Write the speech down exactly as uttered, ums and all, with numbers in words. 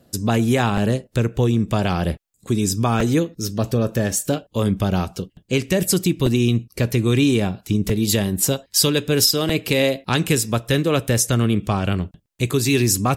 sbagliare per poi imparare. Quindi sbaglio, sbatto la testa, ho imparato. E il terzo tipo di categoria di intelligenza sono le persone che anche sbattendo la testa non imparano e così risbattono